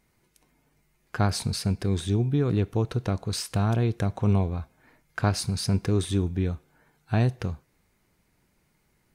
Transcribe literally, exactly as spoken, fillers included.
Kasno sam te uzljubio, ljepoto tako stara i tako nova. Kasno sam te uzljubio, a eto,